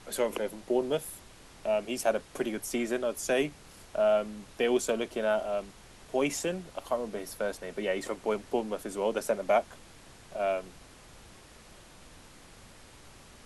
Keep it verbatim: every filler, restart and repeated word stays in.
sorry, from Bournemouth. Um, he's had a pretty good season, I'd say. Um, they're also looking at um, Boyson. I can't remember his first name, but yeah, he's from Bournemouth as well. They're centre back. Um,